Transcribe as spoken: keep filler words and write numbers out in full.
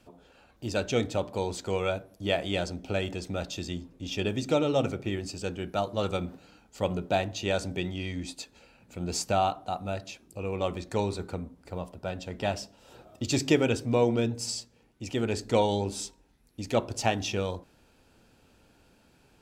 He's our joint top goal scorer, yet he hasn't played as much as he, he should have. He's got a lot of appearances under his belt, a lot of them from the bench. He hasn't been used from the start that much, although a lot of his goals have come, come off the bench, I guess. He's just given us moments, he's given us goals, he's got potential.